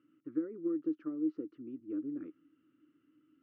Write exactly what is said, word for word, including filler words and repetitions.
The very words as Charlie said to me the other night.